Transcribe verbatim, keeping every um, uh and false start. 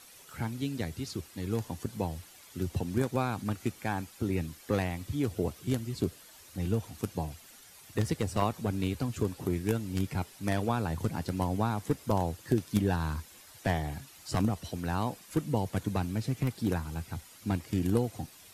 ครั้งยิ่งใหญ่ที่สุดในโลกของฟุตบอลหรือผมเรียกว่ามันคือการเปลี่ยนแปลงที่โหดเหี้ยมที่สุดในโลกของฟุตบอลเดอะ Secret Sauce วันนี้ต้องชวนคุยเรื่องนี้ครับแม้ว่าหลายคนอาจจะมองว่าฟุตบอลคือกีฬาแต่สำหรับผมแล้วฟุตบอลปัจจุบันไม่ใช่แค่กีฬาแล้วครับมันคือโลกของ